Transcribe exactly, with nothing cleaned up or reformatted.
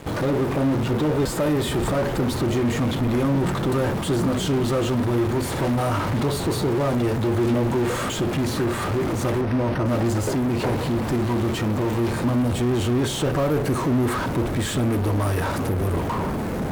Krajowy Plan Odbudowy staje się faktem sto dziewięćdziesiąt milionów, które przeznaczył Zarząd Województwa na dostosowanie do wymogów przepisów zarówno kanalizacyjnych, jak i tych wodociągowych. Mam nadzieję, że jeszcze parę tych umów podpiszemy do maja tego roku.